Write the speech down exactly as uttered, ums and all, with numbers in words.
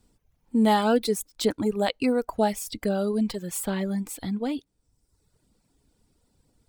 Now just gently let your request go into the silence and wait.